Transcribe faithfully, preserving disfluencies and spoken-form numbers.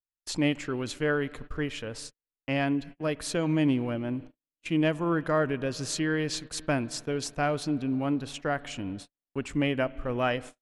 Its nature was very capricious, and, like so many women, she never regarded as a serious expense those thousand and one distractions which made up her life.